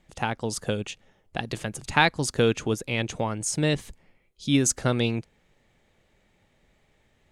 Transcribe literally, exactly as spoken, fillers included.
tackles coach. That defensive tackles coach was Antoine Smith. He is coming